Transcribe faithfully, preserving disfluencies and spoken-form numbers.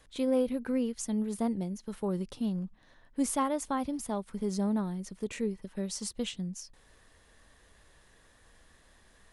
She laid her griefs and resentments before the king, who satisfied himself with his own eyes of the truth of her suspicions.